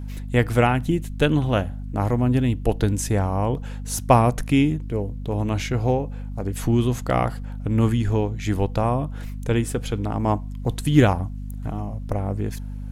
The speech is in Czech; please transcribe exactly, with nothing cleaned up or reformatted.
jak vrátit tenhle nahromaděný potenciál zpátky do toho našeho, a v úvozovkách, nového života, který se před náma otvírá právě v